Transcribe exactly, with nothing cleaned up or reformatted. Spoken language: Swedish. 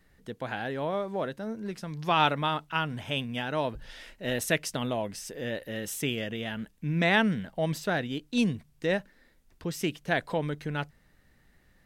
På här. Jag har varit en liksom varm anhängare av eh, sexton-lags-serien. Eh, men om Sverige inte på sikt här kommer kunna